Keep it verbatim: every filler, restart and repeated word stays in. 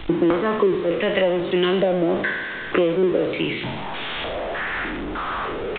és el concepte tradicional d'amor, que és indecís.